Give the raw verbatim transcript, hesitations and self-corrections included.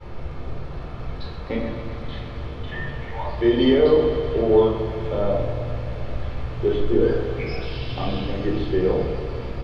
Video or uh, just do it. I'm just going to get still.